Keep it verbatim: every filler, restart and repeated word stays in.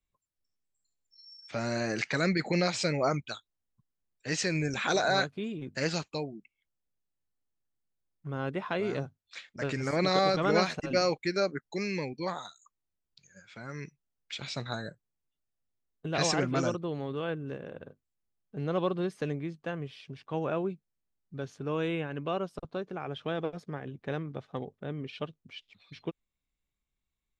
فالكلام بيكون احسن وامتع، بحيث ان ما الحلقه اكيد. عايزها تطول. ما دي فاهم؟ حقيقة. لكن لو بس انا وك... اقعد وكمان لوحدي اسهل. بقى وكده بيكون الموضوع، فاهم، مش احسن حاجه، لا تحس وعارف ايه بالملل. برضو موضوع ال... ان انا برضو لسه الانجليزي بتاعي مش مش قوي قوي. بس اللي هو ايه يعني بقرا السبتايتل على شوية بسمع الكلام بفهمه، فاهم؟ مش شرط، مش مش كل